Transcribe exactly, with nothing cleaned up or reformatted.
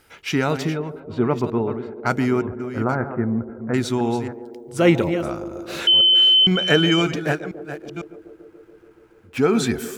Shealtiel, Zerubbabel, Abiud, Eliakim, Azor, Zadok, Eliud, Joseph,